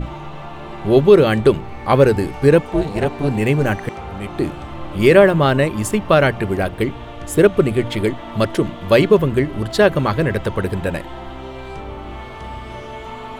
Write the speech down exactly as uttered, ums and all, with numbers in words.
ஒவ்வொரு ஆண்டும் அவரது பிறப்பு, இறப்பு நினைவு நாட்களை முன்னிட்டு ஏராளமான இசைப்பாராட்டு விழாக்கள், சிறப்பு நிகழ்ச்சிகள் மற்றும் வைபவங்கள் உற்சாகமாக நடத்தப்படுகின்றன.